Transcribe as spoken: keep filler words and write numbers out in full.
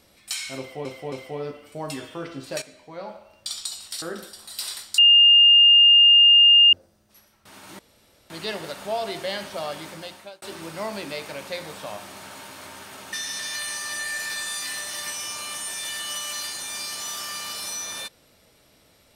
That'll foil, foil, foil, form your first and second coil. Third. And again, with a quality bandsaw, you can make cuts that you would normally make on a table saw.